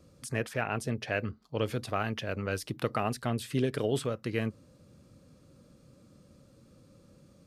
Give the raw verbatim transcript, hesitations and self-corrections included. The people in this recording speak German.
nicht für eins entscheiden oder für zwei entscheiden, weil es gibt da ganz, ganz viele großartige